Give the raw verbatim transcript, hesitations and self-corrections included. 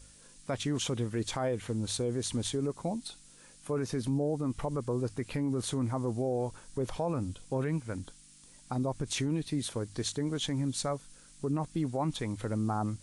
that you should have retired from the service, Monsieur le Comte, for it is more than probable that the king will soon have a war with Holland or England, and opportunities for distinguishing himself would not be wanting for a man